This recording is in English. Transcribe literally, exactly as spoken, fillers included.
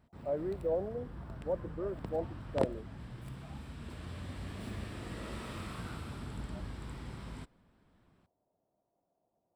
I read only what the birds want to tell me.